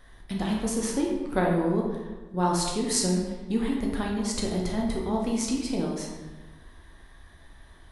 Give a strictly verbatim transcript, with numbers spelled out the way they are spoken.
And I was asleep, cried Raoul, whilst you, sir, you had the kindness to attend to all these details.